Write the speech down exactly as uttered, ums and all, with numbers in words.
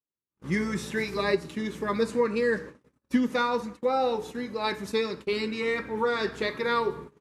Used Street Glides to choose from. This one here, two thousand twelve Street Glide for sale in Candy Apple Red. Check it out.